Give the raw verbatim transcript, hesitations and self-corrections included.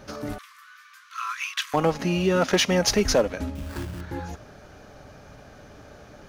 uh, ate one of the uh, fishman steaks out of it.